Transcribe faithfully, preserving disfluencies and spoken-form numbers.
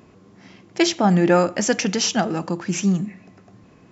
Fishball noodle is a traditional local cuisine.